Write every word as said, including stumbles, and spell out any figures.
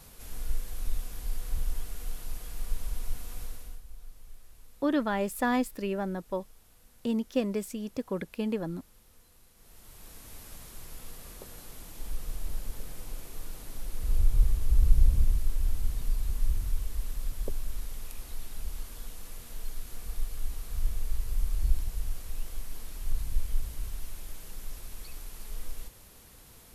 ഒരു വയസ്സായ സ്ത്രീ വന്നപ്പോ എനിക്ക് എന്റെ സീറ്റ് കൊടുക്കേണ്ടി വന്നു.